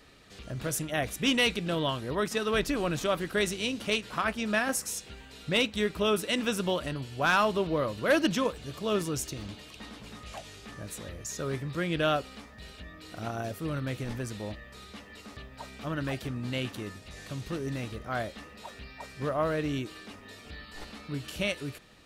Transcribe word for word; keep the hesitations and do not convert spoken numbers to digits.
And pressing X. Be naked no longer. It works the other way too. Want to show off your crazy ink? Hate hockey masks? Make your clothes invisible and wow the world. Where are the joy? The clothesless team. That's hilarious. So we can bring it up uh, if we want to make it invisible. I'm going to make him naked. Completely naked. Alright. We're already... We can't... We